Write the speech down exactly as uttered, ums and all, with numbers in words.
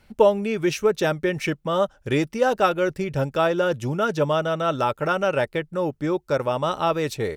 પોંગની વિશ્વ ચેમ્પિયનશિપમાં રેતિયા કાગળથી ઢંકાયેલા જૂના જમાનાના લાકડાના રેકેટનો ઉપયોગ કરવામાં આવે છે.